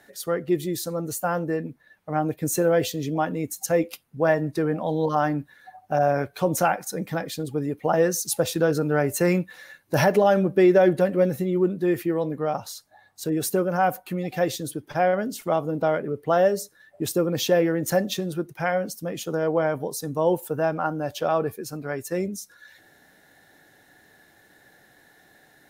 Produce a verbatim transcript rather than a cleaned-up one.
where it gives you some understanding around the considerations you might need to take when doing online uh, contact and connections with your players, especially those under eighteen. The headline would be, though, don't do anything you wouldn't do if you were on the grass. So you're still going to have communications with parents rather than directly with players. You're still going to share your intentions with the parents to make sure they're aware of what's involved for them and their child if it's under eighteens.